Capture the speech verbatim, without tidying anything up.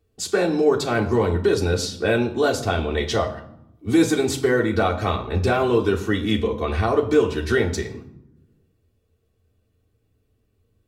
Spend more time growing your business and less time on H R. Visit Insperity dot com and download their free ebook on how to build your dream team.